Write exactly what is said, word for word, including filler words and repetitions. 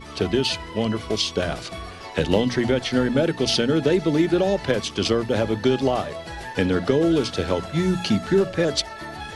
to this wonderful staff. At Lone Tree Veterinary Medical Center, they believe that all pets deserve to have a good life, and their goal is to help you keep your pets